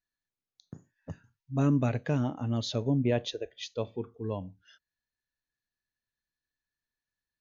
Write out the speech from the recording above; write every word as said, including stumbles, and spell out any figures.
Va embarcar en el segon viatge de Cristòfor Colom.